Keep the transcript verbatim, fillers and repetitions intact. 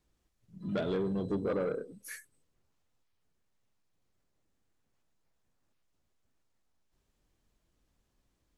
Dale uno tú para ver.